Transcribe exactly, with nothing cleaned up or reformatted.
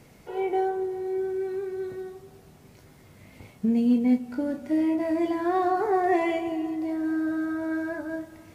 നിനക്കു തണലായി ഞാൻ